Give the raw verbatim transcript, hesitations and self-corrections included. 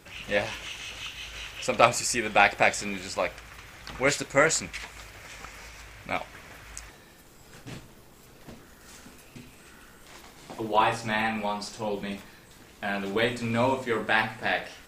Yeah. Sometimes you see the backpacks and you're just like, where's the person? No. A wise man once told me, uh, the way to know if your backpack